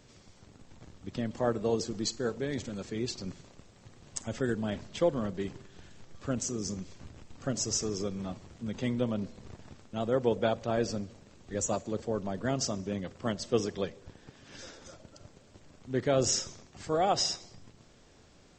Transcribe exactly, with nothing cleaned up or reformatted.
became part of those who would be spirit beings during the feast, and I figured my children would be princes and princesses in, uh, in the kingdom, and now they're both baptized, and I guess I'll have to look forward to my grandson being a prince physically. Because for us,